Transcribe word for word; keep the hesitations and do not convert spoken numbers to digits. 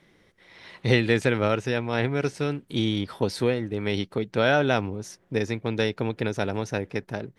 El de El Salvador se llama Emerson y Josué, el de México, y todavía hablamos. De vez en cuando ahí como que nos hablamos a ver qué tal.